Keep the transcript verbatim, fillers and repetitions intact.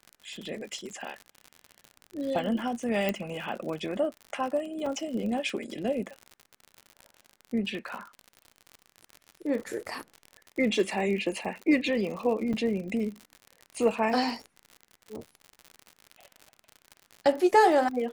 是这个题材。嗯、反正他资源也挺厉害的，我觉得他跟易烊千玺应该属于一类的。预制卡，预制卡，预制菜，预制菜，预制影后，预制影帝，自嗨。哎，哎 ，B 站原来也